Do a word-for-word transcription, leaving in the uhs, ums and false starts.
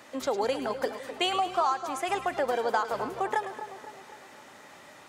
என்ற ஒரே நோக்கில் திமுக ஆட்சி செயல்பட்டு வருவதாகவும் குற்றம்